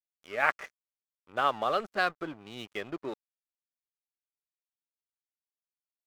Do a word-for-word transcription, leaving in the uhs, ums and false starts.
యాక్! నా మలం శాంపిల్ నీకెందుకు?